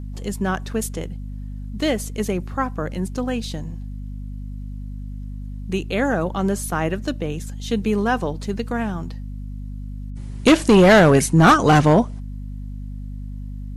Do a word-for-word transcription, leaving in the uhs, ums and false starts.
is not twisted. This is a proper installation. The arrow on the side of the base should be level to the ground. If the arrow is not level,